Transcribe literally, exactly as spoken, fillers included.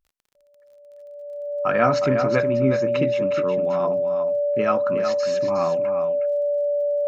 I asked him to let me use the kitchen for a while. The alchemist smiled.